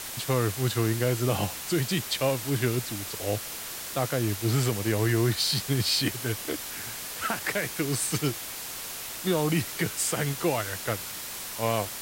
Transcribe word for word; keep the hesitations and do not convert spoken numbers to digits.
高尔夫球应该知道，最近高尔夫球的主轴大概也不是什么聊游戏那些的，大概都是妙丽个三怪啊，干，好不好？